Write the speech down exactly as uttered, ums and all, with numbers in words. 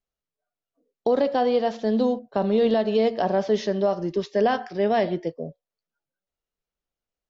Horrek adierazten du kamioilariek arrazoi sendoak dituztela greba egiteko.